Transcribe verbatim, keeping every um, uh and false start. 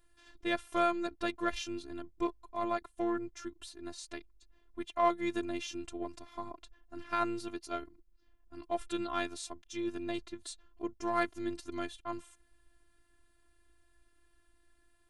They affirm that digressions in a book are like foreign troops in a state, which argue the nation to want a heart and hands of its own, and often either subdue the natives or drive them into the most unf-